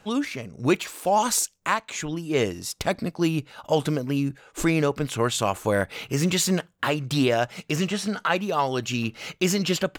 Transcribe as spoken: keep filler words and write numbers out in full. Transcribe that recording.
solution, which FOSS actually is. Technically, ultimately, free and open source software isn't just an idea, isn't just an ideology, isn't just a